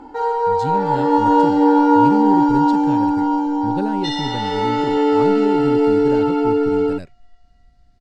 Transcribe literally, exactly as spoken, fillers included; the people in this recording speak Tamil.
ஜீன் லாக் மற்றும் இருநூறு பிரெஞ்சுக்காரர்கள் முகலாயர்களுடன் இணைந்து ஆங்கிலேயர்களுக்கு எதிராக போர் புரிந்தனர்.